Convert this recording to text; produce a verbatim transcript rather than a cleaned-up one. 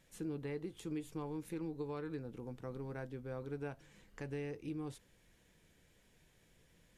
Senu Dediću. Mi smo o ovom filmu govorili na drugom programu Radio Beograda kada je imao